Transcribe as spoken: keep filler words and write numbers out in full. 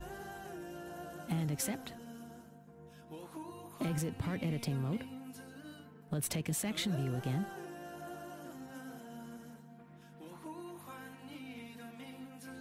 and accept. Exit part editing mode. Let's take a section view again.